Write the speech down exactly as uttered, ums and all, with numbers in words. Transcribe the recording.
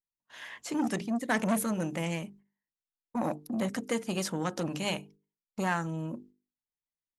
친구들이 힘들어하긴 했었는데 어 근데 그때 되게 좋았던 게 그냥